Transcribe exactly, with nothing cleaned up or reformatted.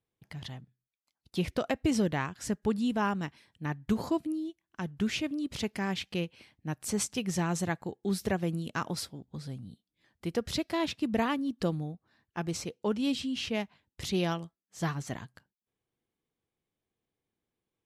lékařem. V těchto epizodách se podíváme na duchovní a duševní překážky na cestě k zázraku, uzdravení a osvobození. Tyto překážky brání tomu, aby si od Ježíše přijal zázrak.